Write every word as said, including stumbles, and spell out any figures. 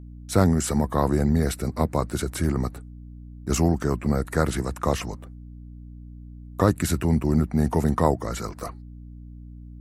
sängyssä makaavien miesten apaattiset silmät ja sulkeutuneet kärsivät kasvot. Kaikki se tuntui nyt niin kovin kaukaiselta.